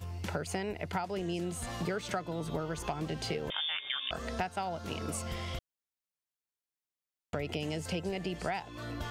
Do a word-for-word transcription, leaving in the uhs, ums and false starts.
person. It probably means your struggles were responded to. That's all it means. Breaking is taking a deep breath.